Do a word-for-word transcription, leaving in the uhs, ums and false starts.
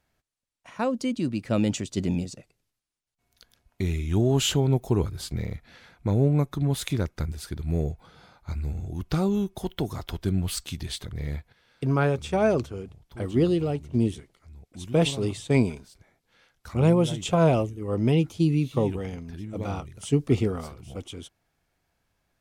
How did you become interested in music? えー、幼少の頃はですね、まあ、音楽も好きだったんですけども、あの歌うことがとても好きでしたね。In my childhood, I really liked music, especially singing. When I was a child, there were many T V programs about superheroes such as